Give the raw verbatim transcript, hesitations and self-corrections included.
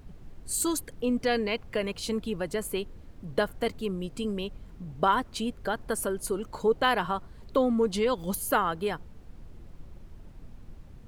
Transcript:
सुस्त internet connection की वजह से दफ्तर की मीटिंग में बातचीत का तसलसल खोता रहा तो मुझे गुस्सा आ गया।